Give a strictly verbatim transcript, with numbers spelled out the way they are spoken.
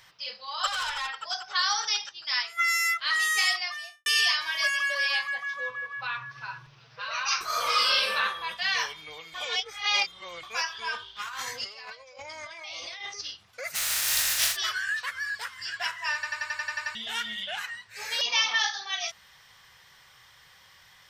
কোথাও দেখি নাই। আমি চাইলাম কি আমারে দিল একটা ছোট পাখা। এই পাখাটা তুমি দেখাও তোমার